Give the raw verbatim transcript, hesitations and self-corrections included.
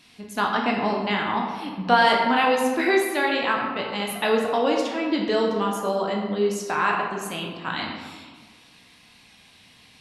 It's not like I'm old now, but when I was first starting out in fitness, I was always trying to build muscle and lose fat at the same time.